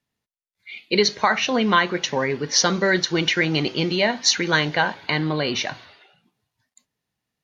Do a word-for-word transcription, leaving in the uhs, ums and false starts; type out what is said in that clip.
It is partially migratory, with some birds wintering in India, Sri Lanka, and Malaysia.